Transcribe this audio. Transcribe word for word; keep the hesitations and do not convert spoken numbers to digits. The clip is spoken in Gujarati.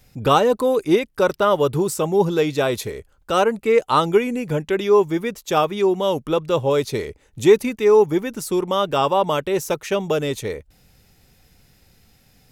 ગાયકો એક કરતાં વધુ સમૂહ લઈ જાય છે, કારણ કે આંગળીની ઘંટડીઓ વિવિધ ચાવીઓમાં ઉપલબ્ધ હોય છે, જેથી તેઓ વિવિધ સૂરમાં ગાવા માટે સક્ષમ બને છે.